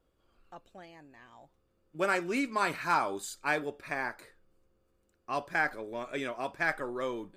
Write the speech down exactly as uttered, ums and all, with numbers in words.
a plan now. When I leave my house, I will pack. I'll pack a you know I'll pack a road